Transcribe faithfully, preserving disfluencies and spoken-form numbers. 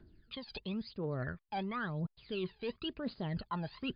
just in-store. And now, save fifty percent on the Sleep